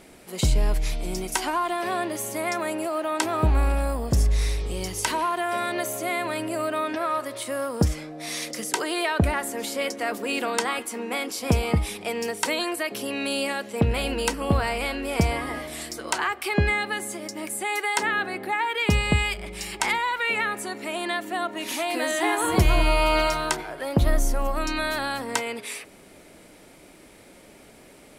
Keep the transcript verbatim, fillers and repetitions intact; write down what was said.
The shelf, and it's hard to understand when you don't know my rules. Yeah, it's hard to understand when you don't know the truth. Cause we all got some shit that we don't like to mention, and the things that keep me up, they made me who I am, yeah. So I can never sit back, say that I regret it. Every ounce of pain I felt became a lesson, more than just a woman.